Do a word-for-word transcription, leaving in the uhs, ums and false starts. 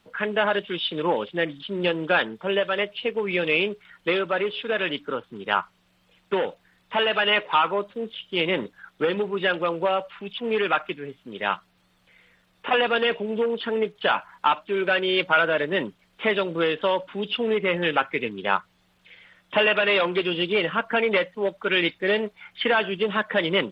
칸다하르 출신으로 지난 이십 년간 탈레반의 최고위원회인 레흐바리 슈라를 이끌었습니다. 또 탈레반의 과거 통치기에는 외무부 장관과 부총리를 맡기도 했습니다. 탈레반의 공동 창립자 압둘 가니 바라다르는 새 정부에서 부총리 대행을 맡게 됩니다. 탈레반의 연계 조직인 하카니 네트워크를 이끄는 시라주딘 하카니는